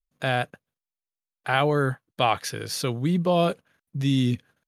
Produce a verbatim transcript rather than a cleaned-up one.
at our boxes. So we bought the